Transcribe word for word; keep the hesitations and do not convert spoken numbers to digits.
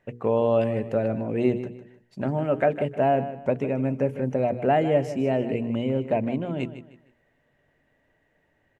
escoge toda la movida. Si no es un local que está prácticamente frente a la playa, así al- en medio del camino, y